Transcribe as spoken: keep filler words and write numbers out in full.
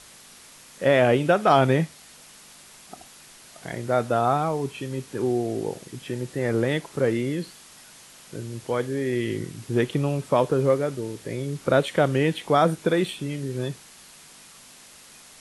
É, ainda dá, né? Ainda dá, o time, o, o time tem elenco para isso. Não pode dizer que não falta jogador. Tem praticamente quase três times, né?